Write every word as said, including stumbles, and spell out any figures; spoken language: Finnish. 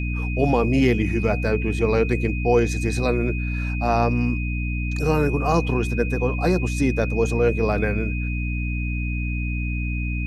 oma mielihyvä täytyisi olla jotenkin pois. Siis sellainen, ähm, sellainen niin kuin altruistinen teko, ajatus siitä, että voisi olla jonkinlainen